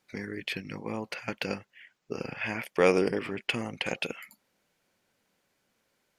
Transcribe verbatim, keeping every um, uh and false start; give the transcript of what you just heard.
married to Noel Tata, the half-brother of Ratan Tata.